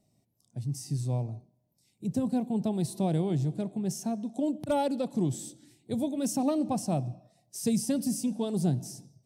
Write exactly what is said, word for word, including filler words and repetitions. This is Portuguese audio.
A gente se isola. Então eu quero contar uma história hoje, eu quero começar do contrário da cruz. Eu vou começar lá no passado, seiscentos e cinco anos antes.